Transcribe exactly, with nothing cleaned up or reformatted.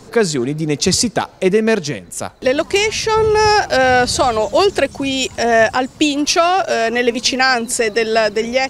occasioni di necessità ed emergenza. Le location eh, sono oltre qui eh, al Pincio, eh, nelle vicinanze del, degli ex